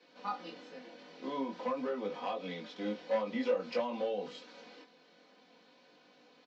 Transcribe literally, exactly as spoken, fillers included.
Hot links in it. Ooh, cornbread with hot links, dude. Oh, and these are John Moles.